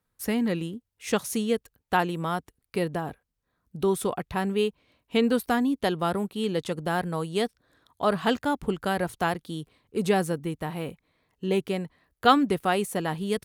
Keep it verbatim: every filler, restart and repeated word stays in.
حسین علی شخصیت، تعلیمات، کردار دو سو اٹھانوے ہندوستانی تلواروں کی لچکدار نوعیت اور ہلکا پھلکا رفتار کی اجازت دیتا ہے لیکن کم دفاعی صلاحیت